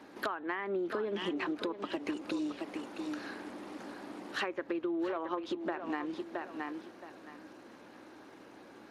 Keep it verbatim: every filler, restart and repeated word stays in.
ก่อนหน้านี้ก็ยังเห็นทำตัวปกติดีใครจะไปรู้หรอว่าเขาคิดแบบนั้นคิดแบบนั้น